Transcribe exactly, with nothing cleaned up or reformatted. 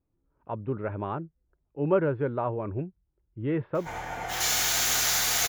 عبد الرحمن، عمر رضی اللہ عنہم، یہ سب